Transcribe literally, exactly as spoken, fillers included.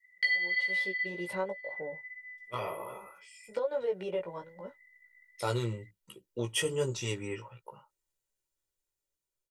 뭐 주식 미리 사놓고. 아, 너는 왜 미래로 가는 거야? 나는 오천 년 뒤에 미래로 갈 거야.